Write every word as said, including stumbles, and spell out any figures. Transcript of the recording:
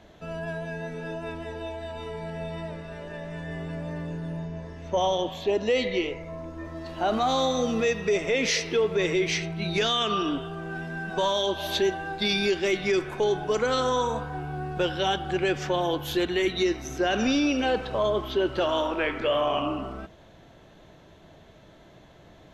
فاصله تمام بهشت و بهشتیان با صدیقه کبرا به قدر فاصله زمین تا ستارگان.